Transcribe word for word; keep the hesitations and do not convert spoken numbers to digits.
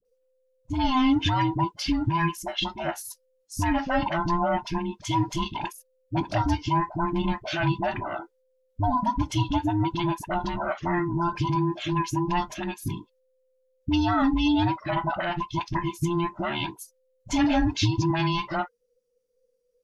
Today I am joined by two very special guests, Certified Outdoor Attorney Tim Teagas and Delta Care Coordinator Patty Bedwell, both of the Teagas and McGinnis Outdoor firm located in Hendersonville, Tennessee. Beyond being an incredible advocate for his senior clients, Tim has achieved many accomplishments.